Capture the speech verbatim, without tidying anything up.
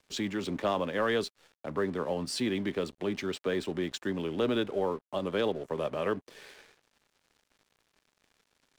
procedures in common areas and bring their own seating because bleacher space will be extremely limited or unavailable for that matter.